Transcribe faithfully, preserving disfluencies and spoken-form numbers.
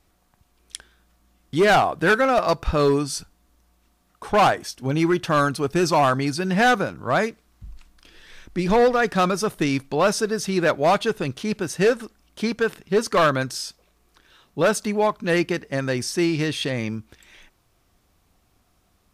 Yeah, they're going to oppose Christ when he returns with his armies in heaven, right? Behold, I come as a thief. Blessed is he that watcheth and keepeth his, keepeth his garments, lest he walk naked and they see his shame.